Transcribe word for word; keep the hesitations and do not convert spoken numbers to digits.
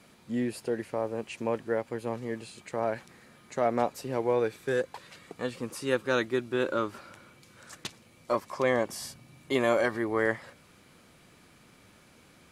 use thirty-five inch mud grapplers on here just to try try them out, see how well they fit. As you can see, I've got a good bit of of clearance, you know, everywhere.